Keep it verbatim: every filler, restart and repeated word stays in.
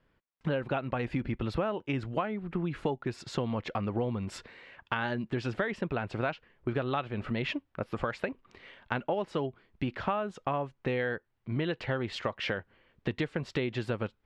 that I've gotten by a few people as well is, why do we focus so much on the Romans? And there's a very simple answer for that. We've got a lot of information. That's the first thing. And also, because of their military structure, the different stages of it